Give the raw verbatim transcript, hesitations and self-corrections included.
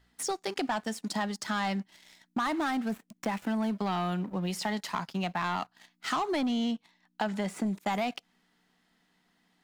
still think about this from time to time. My mind was definitely blown when we started talking about how many of the synthetic